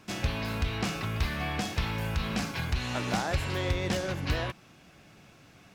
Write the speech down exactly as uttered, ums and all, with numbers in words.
A life made of memories.